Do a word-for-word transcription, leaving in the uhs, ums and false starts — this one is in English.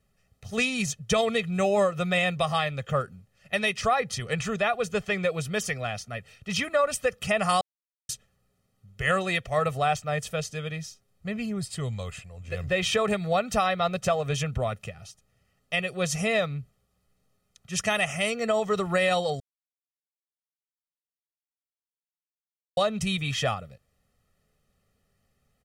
please don't ignore the man behind the curtain. And they tried to. And, Drew, that was the thing that was missing last night. Did you notice that Ken Holland was barely a part of last night's festivities? Maybe he was too emotional, Jim. They showed him one time on the television broadcast, and it was him just kind of hanging over the rail. One T V shot of it.